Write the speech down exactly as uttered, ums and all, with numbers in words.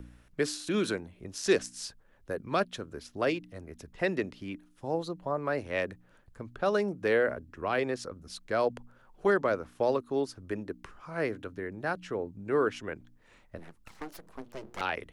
Miss Susan insists that much of this light and its attendant heat falls upon my head, compelling there a dryness of the scalp, whereby the follicles have been deprived of their natural nourishment and have consequently died.